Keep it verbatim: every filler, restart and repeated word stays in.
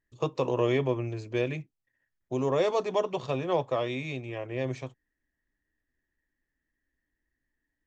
الخطة القريبة بالنسبة لي، والقريبة دي برضو خلينا واقعيين، يعني هي مش